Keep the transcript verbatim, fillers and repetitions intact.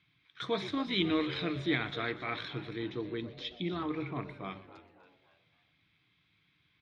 Chwythodd un o'r hyrddiadau bach hyfryd o wynt i lawr y rhodfa.